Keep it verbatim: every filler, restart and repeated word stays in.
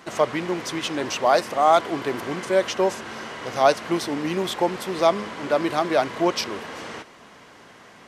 Eine Verbindung zwischen dem Schweißdraht und dem Grundwerkstoff, das heißt Plus und Minus kommen zusammen und damit haben wir einen Kurzschluss.